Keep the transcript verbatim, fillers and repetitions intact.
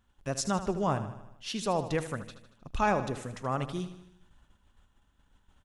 That's not the one. She's all different. A pile different, Ronicky.